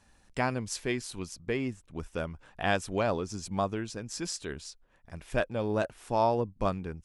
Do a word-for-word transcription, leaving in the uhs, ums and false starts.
Ghanem's face was bathed with them, as well as his mother's and sisters', and Fetnah let fall abundance